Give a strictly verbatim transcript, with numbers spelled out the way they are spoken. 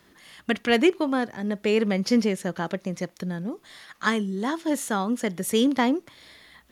But 'Pradeep Kumar' అన్న పేరు mention చేసావు కాబట్టి నేను చెప్తున్నాను. I love his songs. At the same time